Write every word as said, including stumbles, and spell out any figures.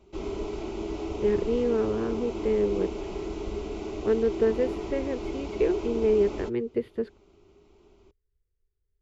de arriba, abajo y te devuelves. Cuando tú haces ese ejercicio, inmediatamente estás